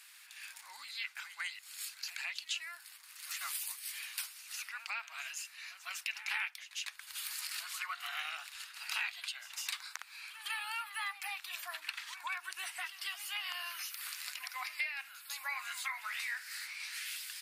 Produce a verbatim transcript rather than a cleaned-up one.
Oh, yeah. Wait, there's a package here? No. Screw Popeyes. Let's get the package. Let's see what the, uh, the package is. Yeah, I love that package from whoever the heck this is. We're going to go ahead and throw this over here.